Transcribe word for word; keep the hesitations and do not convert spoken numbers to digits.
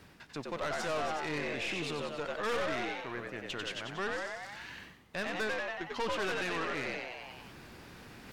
to put ourselves in the shoes of the early Corinthian church members and the, the culture that they were in.